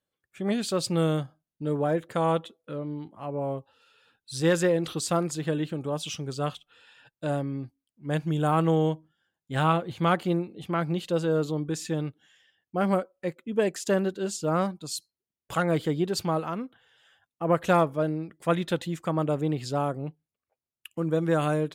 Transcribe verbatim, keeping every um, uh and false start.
Für mich ist das eine, eine Wildcard, ähm, aber sehr, sehr interessant sicherlich. Und du hast es schon gesagt, ähm, Matt Milano, ja, ich mag ihn, ich mag nicht, dass er so ein bisschen manchmal überextended ist, ja, das prangere ich ja jedes Mal an. Aber klar, wenn qualitativ kann man da wenig sagen. Und wenn wir halt